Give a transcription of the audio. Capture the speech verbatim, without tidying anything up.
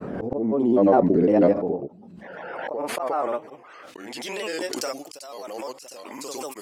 Homoni hapo mbele hapo. Kwa mfano, wengine utakuta wanaona mtu